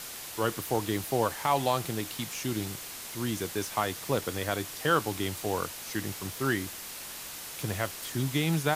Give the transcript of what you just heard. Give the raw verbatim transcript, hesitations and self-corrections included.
right before game four, how long can they keep shooting threes at this high clip? And they had a terrible game four shooting from three. Can they have two games that